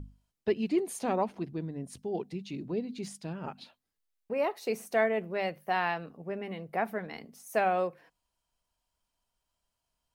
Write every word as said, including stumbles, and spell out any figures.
But you didn't start off with women in sport, did you? Where did you start? We actually started with um, women in government. So